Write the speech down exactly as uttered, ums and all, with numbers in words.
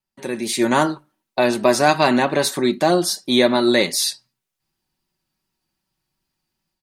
La cuina tradicional es basava en arbres fruitals i ametlers.